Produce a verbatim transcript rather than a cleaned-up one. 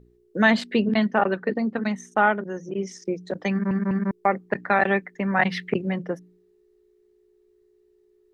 mais pigmentada, porque eu tenho também sardas e isso, isso. Eu tenho uma parte da cara que tem mais pigmentação.